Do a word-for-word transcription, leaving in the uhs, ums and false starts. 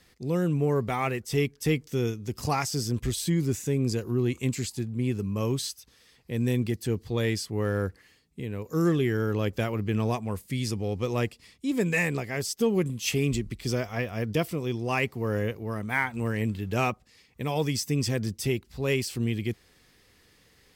learn more about it, take take the the classes and pursue the things that really interested me the most, and then get to a place where, you know, earlier, like that would have been a lot more feasible. But like, even then, like I still wouldn't change it because I, I, I definitely like where, where I'm at and where I ended up. And all these things had to take place for me to get.